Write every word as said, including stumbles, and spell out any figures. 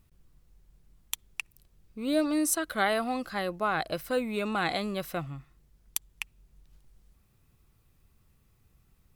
Wiem nsakrae ho nkaebɔ a ɛfa wiem a ɛnyɛ fɛ ho.